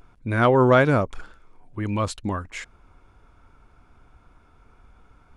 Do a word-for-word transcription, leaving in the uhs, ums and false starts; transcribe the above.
Now we're right up. We must march.